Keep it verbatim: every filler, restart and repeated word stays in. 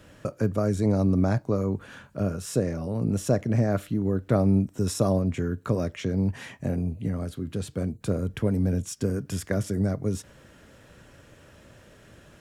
advising on the Macklowe uh, sale. In the second half, you worked on the Solinger collection. And, you know, as we've just spent uh, twenty minutes to discussing, that was